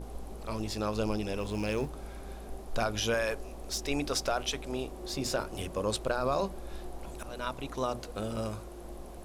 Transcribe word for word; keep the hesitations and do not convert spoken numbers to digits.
a oni si naozaj ani nerozumejú. Takže s týmito starčekmi si sa neporozprával, ale napríklad e,